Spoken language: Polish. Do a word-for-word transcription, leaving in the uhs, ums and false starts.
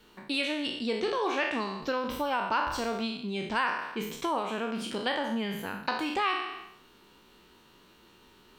I jeżeli jedyną rzeczą, którą twoja babcia robi nie tak, jest to, że robi ci kotleta z mięsa, a ty i tak